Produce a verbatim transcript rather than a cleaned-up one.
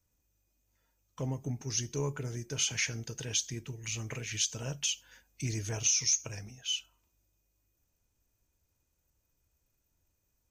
Com a compositor acredita seixanta-tres títols enregistrats i diversos premis.